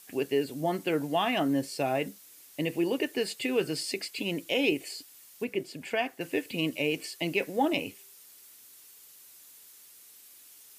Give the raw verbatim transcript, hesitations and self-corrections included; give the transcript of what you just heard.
with his one-third y on this side. And if we look at this too as a sixteen eighths, we could subtract the fifteen eighths and get one eighth.